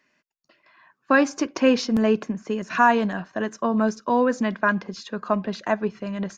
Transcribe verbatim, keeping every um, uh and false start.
Voice dictation latency is high enough that it's almost always an advantage to accomplish everything in a